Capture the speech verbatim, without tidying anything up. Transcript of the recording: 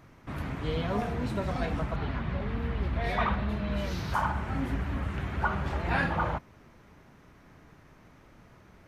Ya wis bakal pakai pakai.